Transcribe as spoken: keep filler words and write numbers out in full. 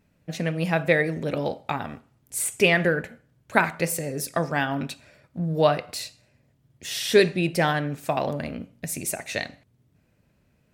And we have very little um, standard practices around what should be done following a C-section.